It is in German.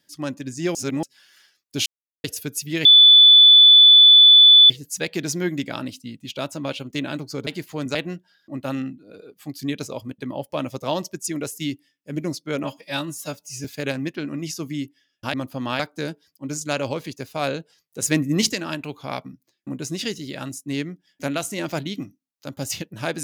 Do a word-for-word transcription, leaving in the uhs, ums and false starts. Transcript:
Instrumentalisierung des Rechts für zivilrechtliche Zwecke, das mögen die gar nicht. Die, die Staatsanwaltschaft hat den Eindruck, so von Seiten und dann äh, funktioniert das auch mit dem Aufbau einer Vertrauensbeziehung, dass die Ermittlungsbehörden auch ernsthaft diese Fälle ermitteln und nicht so wie man vermeidete, und das ist leider häufig der Fall, dass wenn die nicht den Eindruck haben und das nicht richtig ernst nehmen, dann lassen die einfach liegen. Dann passiert ein halbes